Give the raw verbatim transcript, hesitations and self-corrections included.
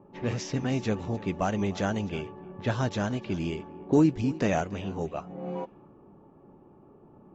रहस्यमय जगहों के बारे में जानेंगे जहां जाने के लिए कोई भी तैयार नहीं होगा।